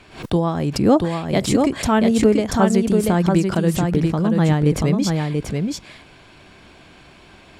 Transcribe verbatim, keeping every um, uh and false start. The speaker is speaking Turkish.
dua ediyor. Dua ya ediyor. Çünkü Tanrı'yı ya böyle Hazreti İsa gibi kara cübbeli falan hayal etmemiş. Hayal etmemiş.